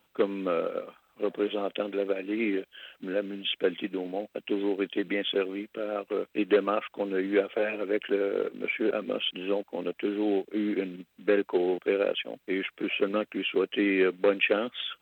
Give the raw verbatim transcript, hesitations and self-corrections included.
comme euh, représentant de la vallée, euh, la municipalité d'Aumont a toujours été bien servie par euh, les démarches qu'on a eu à faire avec le M. Amos. Disons qu'on a toujours eu une belle coopération et je peux seulement lui souhaiter euh, bonne chance